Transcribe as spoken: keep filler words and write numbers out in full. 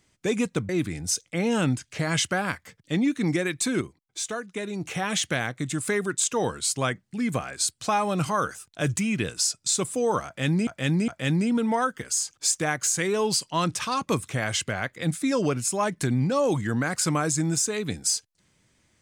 They get the savings and cash back, and you can get it too. Start getting cash back at your favorite stores like Levi's, Plow and Hearth, Adidas, Sephora, and, ne- and, ne- and Neiman Marcus. Stack sales on top of cash back and feel what it's like to know you're maximizing the savings.